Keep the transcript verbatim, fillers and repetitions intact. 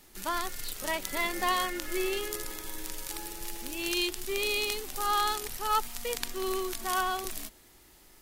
Was sprechen dann Sie? Sie sind von Kopf bis Fuß auf